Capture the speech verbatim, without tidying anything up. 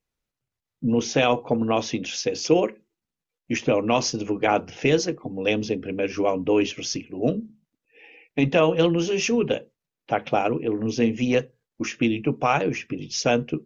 no céu como nosso intercessor, isto é, o nosso advogado de defesa, como lemos em primeiro João dois, versículo um. Então, ele nos ajuda. Está claro, ele nos envia o Espírito Pai, o Espírito Santo,